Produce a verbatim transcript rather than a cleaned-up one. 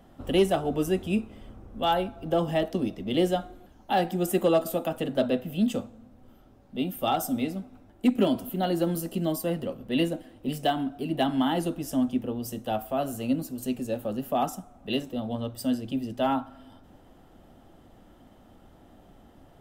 três arrobas aqui, vai dar o reto item, beleza? Aí aqui você coloca sua carteira da B E P vinte, ó. Bem fácil mesmo. E pronto, finalizamos aqui nosso airdrop, beleza? Ele dá, ele dá mais opção aqui para você estar tá fazendo, se você quiser fazer, faça, beleza? Tem algumas opções aqui, visitar